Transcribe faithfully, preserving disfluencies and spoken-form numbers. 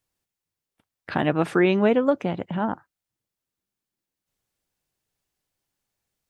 Kind of a freeing way to look at it, huh?